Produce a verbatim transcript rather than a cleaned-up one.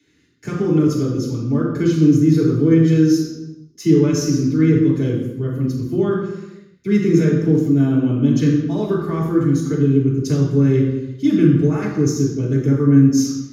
Couple of notes about this one. Mark Cushman's These Are the Voyages, T O S Season three, a book I've referenced before. Three things I pulled from that I want to mention. Oliver Crawford, who's credited with the teleplay, he had been blacklisted by the government